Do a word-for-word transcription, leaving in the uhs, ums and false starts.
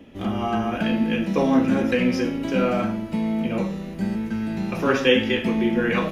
uh, and, and thorns and other things that, uh, you know, a first aid kit would be very helpful.